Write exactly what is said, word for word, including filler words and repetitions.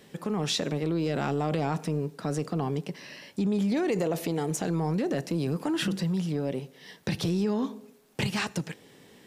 per conoscere, perché lui era laureato in cose economiche, i migliori della finanza al mondo. Io ho detto, io ho conosciuto i migliori perché io ho pregato per